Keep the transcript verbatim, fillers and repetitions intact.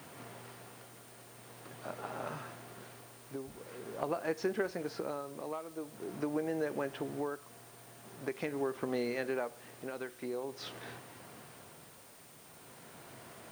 uh, the, a lot, it's interesting because um, a lot of the, the women that went to work, that came to work for me, ended up in other fields.